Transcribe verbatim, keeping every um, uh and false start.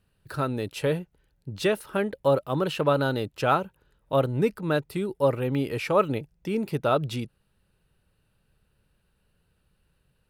खान ने छः, Jeff Hunt और अमर शबाना ने चार और निक मैथ्यू और रेमी एशौर ने तीन खिताब जीत